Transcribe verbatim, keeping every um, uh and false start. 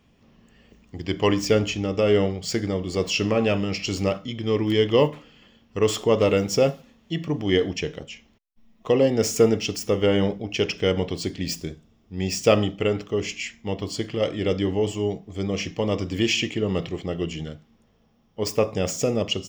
Gdy policjanci nadają sygnał do zatrzymania, mężczyzna ignoruje go, rozkłada ręce i próbuje uciekać. Kolejne sceny przedstawiają ucieczkę motocyklisty. Miejscami prędkość motocykla i radiowozu wynosi ponad dwieście kilometrów na godzinę. Ostatnia scena przedstawia